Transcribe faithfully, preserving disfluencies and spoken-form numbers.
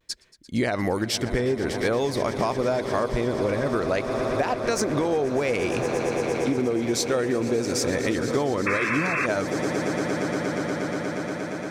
you have a mortgage to pay, there's bills on top of that, car payment, whatever. Like, that doesn't go away, even though you just started your own business and, and you're going, right? You have to have